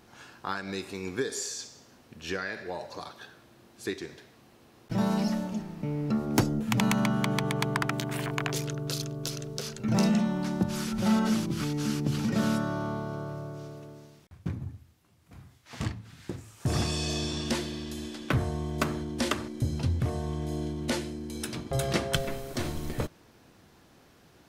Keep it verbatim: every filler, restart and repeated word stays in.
I'm making this giant wall clock. Stay tuned.